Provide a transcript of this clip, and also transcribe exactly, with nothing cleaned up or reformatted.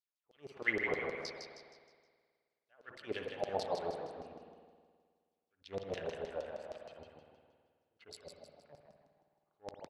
twenty-three words. Not repeated almost always. Virginia. Interesting. Cool.